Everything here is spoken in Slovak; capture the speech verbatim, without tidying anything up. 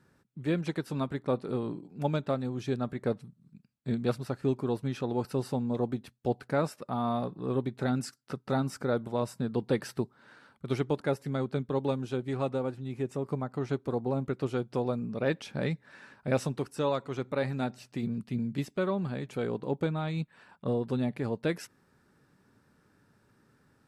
Viem, že keď som napríklad, momentálne už je napríklad, ja som sa chvíľku rozmýšľal, lebo chcel som robiť podcast a robiť trans, transcribe vlastne do textu. Pretože podcasty majú ten problém, že vyhľadávať v nich je celkom akože problém, pretože je to len reč, hej. A ja som to chcel akože prehnať tým, tým Whisperom, hej, čo je od OpenAI, do nejakého textu.